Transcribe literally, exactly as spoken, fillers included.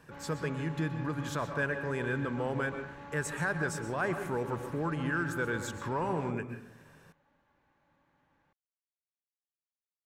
something you did really just authentically and in the moment, has had this life for over forty years that has grown